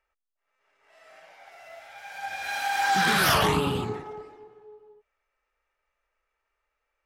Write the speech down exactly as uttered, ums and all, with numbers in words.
Green.